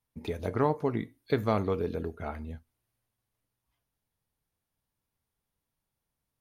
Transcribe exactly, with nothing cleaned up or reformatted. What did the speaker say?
Ad Agropoli e Vallo della Lucania.